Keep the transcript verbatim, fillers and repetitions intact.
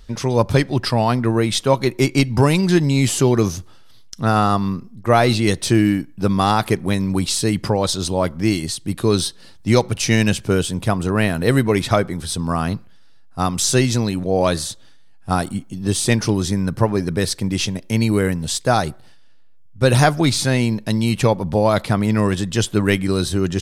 Central, are people trying to restock? It, it, it brings a new sort of um, grazier to the market when we see prices like this, because the opportunist person comes around. Everybody's hoping for some rain. Um, seasonally wise, uh, the Central is in the probably the best condition anywhere in the state. But have we seen a new type of buyer come in, or is it just the regulars who are just